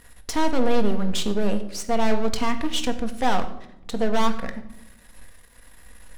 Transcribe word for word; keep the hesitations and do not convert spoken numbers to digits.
Tell the lady when she wakes that I will tack a strip of felt to the rocker